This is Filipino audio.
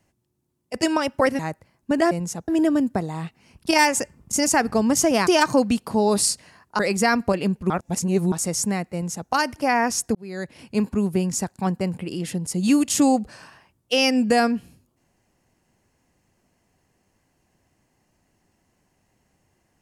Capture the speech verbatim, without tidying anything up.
ito yung mga important at madami sa kami naman pala. Kaya sinasabi ko, masaya kasi ako because, uh, for example, improve process natin sa podcast, we're improving sa content creation sa YouTube, and um,